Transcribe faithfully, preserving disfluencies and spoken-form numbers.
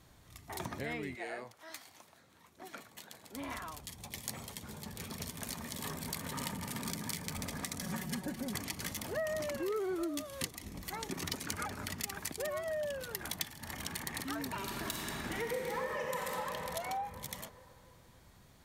There, there we go. go. Now. Woo! Woo!